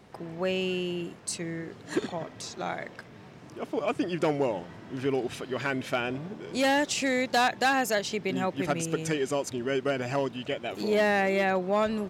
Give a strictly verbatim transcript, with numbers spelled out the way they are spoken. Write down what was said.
way too hot. Like, I thought, I think you've done well with your little your hand fan. Yeah, true. That that has actually been you, helping me. You've had me. Spectators asking you where, where the hell do you get that from? Yeah, yeah. One